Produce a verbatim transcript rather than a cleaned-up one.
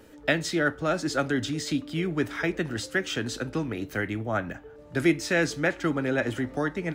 N C R Plus is under G C Q with heightened restrictions until May thirty-first. David says Metro Manila is reporting an